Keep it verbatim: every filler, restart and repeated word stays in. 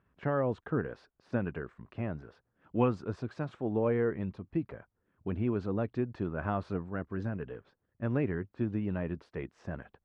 Charles Curtis, senator from Kansas, was a successful lawyer in Topeka when he was elected to the House of Representatives and later to the United States Senate.